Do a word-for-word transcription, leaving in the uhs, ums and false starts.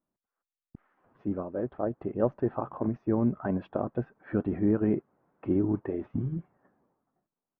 Sie war weltweit die erste Fachkommission eines Staates für die höhere Geodäsie.